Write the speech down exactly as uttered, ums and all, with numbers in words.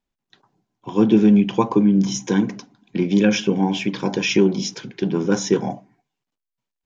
Redevenus trois communes distinctes, les villages seront ensuite rattachés au district de Vásárhely.